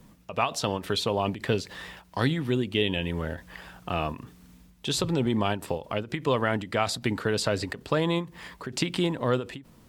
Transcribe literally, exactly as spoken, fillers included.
about someone for so long, because are you really getting anywhere? Um, just something to be mindful. Are the people around you gossiping, criticizing, complaining, critiquing, or are the people